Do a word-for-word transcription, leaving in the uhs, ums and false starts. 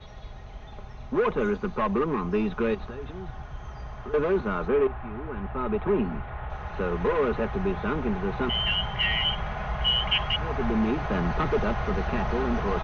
Water is the problem on these great stations. Rivers are very few and far between, so bores have to be sunk into the sun, water beneath and pump it up for the cattle and horses.